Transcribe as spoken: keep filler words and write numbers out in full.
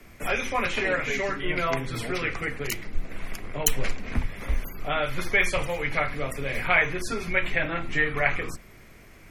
I just want to share a short email just really quickly, hopefully. Uh, just based off what we talked about today. Hi, this is McKenna J. Brackett.